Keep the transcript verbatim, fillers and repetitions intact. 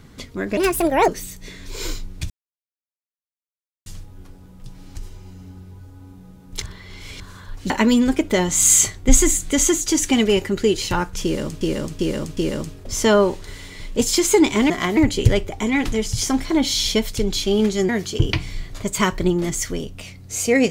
We're gonna have some growth. I mean, look at this. This is this is just going to be a complete shock to you, you, you, you. So it's just an ener energy, like the energy. There's some kind of shift and change in energy that's happening this week. Seriously.